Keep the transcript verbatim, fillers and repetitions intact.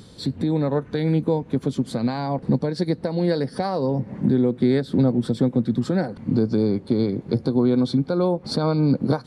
Existió un error técnico que fue subsanado. Nos parece que está muy alejado de lo que es una acusación constitucional. Desde que este gobierno se instaló, se han gastado